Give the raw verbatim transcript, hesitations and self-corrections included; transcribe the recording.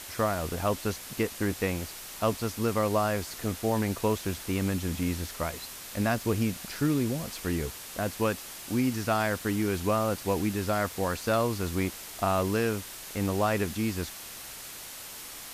trials. It helps us get through things, helps us live our lives conforming closer to the image of Jesus Christ. And that's what he truly wants for you. That's what we desire for you as well. It's what we desire for ourselves as we uh, live in the light of Jesus